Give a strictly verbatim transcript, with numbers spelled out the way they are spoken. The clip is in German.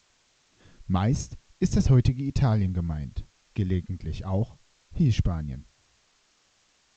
Meist ist das heutige Italien gemeint, gelegentlich auch Hispanien.